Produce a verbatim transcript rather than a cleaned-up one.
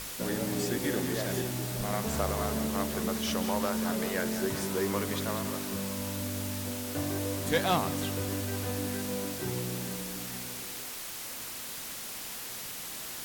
آقای موسیقی رو میشنید. منم سلام عرض می‌کنم خدمت شما و همه عزیزایی که صدای ما رو میشنون. تئاتر